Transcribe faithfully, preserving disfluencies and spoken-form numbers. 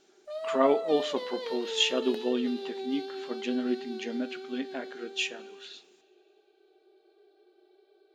Crow also proposed shadow volume technique for generating geometrically accurate shadows.